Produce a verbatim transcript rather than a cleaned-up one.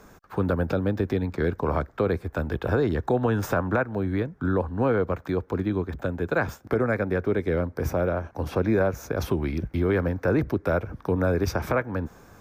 fundamentalmente tienen que ver con los actores que están detrás de ella, cómo ensamblar muy bien los nueve partidos políticos que están detrás, pero una candidatura que va a empezar a consolidarse, a subir y obviamente a disputar con una derecha fragmentada.